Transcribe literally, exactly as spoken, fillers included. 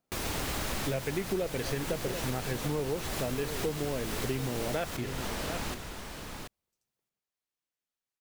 La película presenta personajes nuevos, tales como el primo Horacio.